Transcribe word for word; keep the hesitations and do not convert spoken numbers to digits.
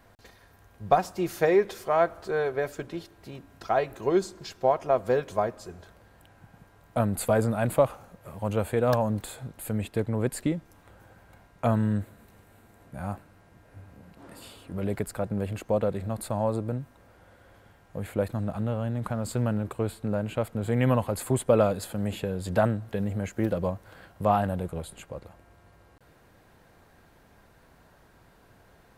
Basti Feld fragt, äh, wer für dich die drei größten Sportler weltweit sind. Ähm, zwei sind einfach, Roger Federer und für mich Dirk Nowitzki. Ähm, ja, ich überlege jetzt gerade, in welchen Sportart ich noch zu Hause bin. Ob ich vielleicht noch eine andere reinnehmen kann. Das sind meine größten Leidenschaften. Deswegen nehmen wir noch als Fußballer ist für mich äh, Zidane, der nicht mehr spielt, aber war einer der größten Sportler.